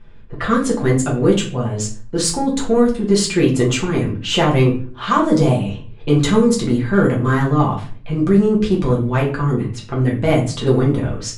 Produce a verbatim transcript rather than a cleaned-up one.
the consequence of which was the school tore through the streets in triumph, shouting "Holiday!" in tones to be heard a mile off, and bringing people in white garments from their beds to the windows.